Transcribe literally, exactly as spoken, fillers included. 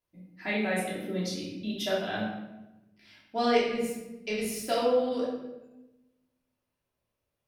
How you guys influence ea each other? Well, it was it was so